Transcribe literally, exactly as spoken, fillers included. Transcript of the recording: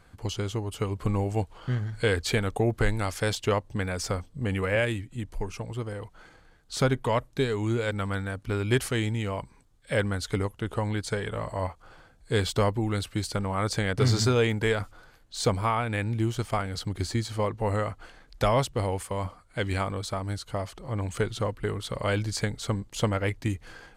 procesoperatør på Novo, mm-hmm. øh, tjener gode penge, har fast job, men, altså, men jo er i, i produktionserhverv, så er det godt derude, at når man er blevet lidt for enige om, at man skal lukke Det Kongelige Teater og øh, stoppe ulandsbistand og nogle andre ting, at der mm-hmm. så sidder en der, som har en anden livserfaring, og som kan sige til folk, prøv at høre, der er også behov for, at vi har noget sammenhængskraft og nogle fælles oplevelser, og alle de ting, som, som er rigtige.